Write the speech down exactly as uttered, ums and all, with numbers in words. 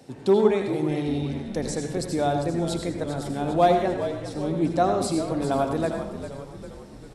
Octubre en el tercer Festival de Música Internacional Guaira, somos invitados y con el aval de la